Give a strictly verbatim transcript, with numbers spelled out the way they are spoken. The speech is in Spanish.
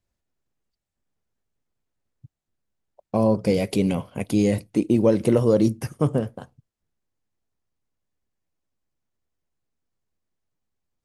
Ok, aquí no. Aquí es ti- igual que los Doritos.